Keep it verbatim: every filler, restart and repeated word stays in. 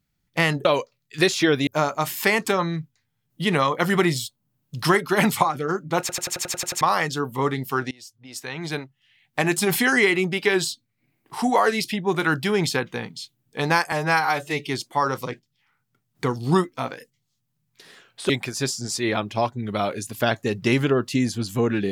And oh, this year, the uh, a phantom, you know, everybody's great-grandfather, that's, that's, that's, that's minds are voting for these these things. And and it's infuriating because who are these people that are doing said things? And that, and that I think is part of like the root of it. So the inconsistency I'm talking about is the fact that David Ortiz was voted in